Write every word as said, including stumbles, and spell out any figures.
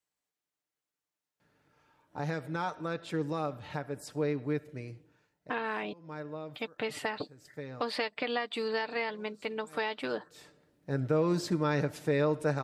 I have not let your love have its way with me. Ay, qué pesar. O sea que la ayuda realmente no fue ayuda. And those whom I have failed to help